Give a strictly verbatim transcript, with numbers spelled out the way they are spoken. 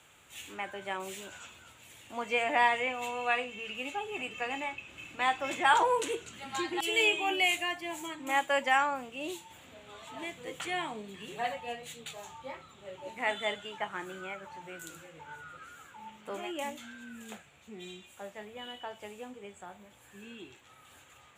मैं तो जाऊंगी, मुझे अरे वो वाली गिरगिरी पाई रीत का कहना है मैं तो जाऊंगी, कुछ नहीं बोलेगा जमाना, मैं तो जाऊंगी, मैं तो जाऊंगी। घर घर की कहानी है कुछ दे दी तो मैं यार कल चली जाना, कल चली जाऊंगी तेरे साथ में।